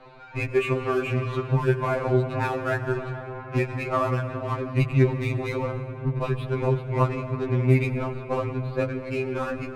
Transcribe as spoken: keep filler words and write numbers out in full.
The official version supported by Old Town Records gives the honor to one Ezekiel B. Wheeler, who pledged the most money for the New Meeting House Fund of seventeen ninety.